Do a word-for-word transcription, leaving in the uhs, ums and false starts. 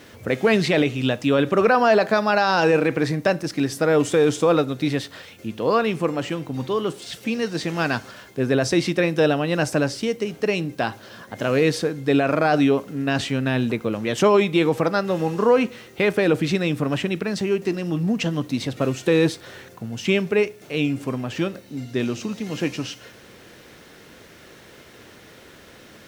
Frecuencia Legislativa, el programa de la Cámara de Representantes que les trae a ustedes todas las noticias y toda la información, como todos los fines de semana, desde las seis y treinta de la mañana hasta las siete y treinta, a través de la Radio Nacional de Colombia. Soy Diego Fernando Monroy, jefe de la Oficina de Información y Prensa, y hoy tenemos muchas noticias para ustedes, como siempre, e información de los últimos hechos